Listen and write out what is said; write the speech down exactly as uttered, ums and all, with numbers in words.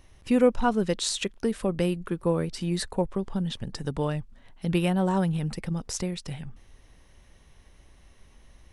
Fyodor Pavlovich strictly forbade Grigory to use corporal punishment to the boy, and began allowing him to come upstairs to him.